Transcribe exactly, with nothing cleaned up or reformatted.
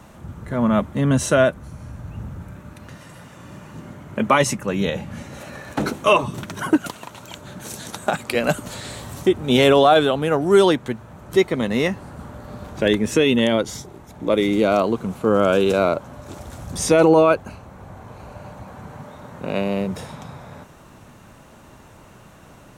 Coming up Emisat. And basically, yeah. Oh! Fucking hitting my head all over. I'm in a really predicament here. So you can see now it's bloody uh, looking for a uh, satellite. And